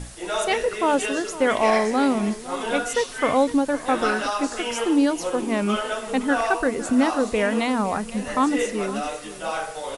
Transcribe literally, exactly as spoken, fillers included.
Santa Claus lives there all alone, except for Old Mother Hubbard, who cooks the meals for him, and her cupboard is never bare now, I can promise you.